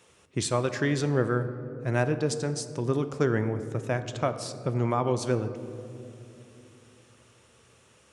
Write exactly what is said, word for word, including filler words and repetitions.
He saw the trees and river, and at a distance the little clearing with the thatched huts of Numabo's village.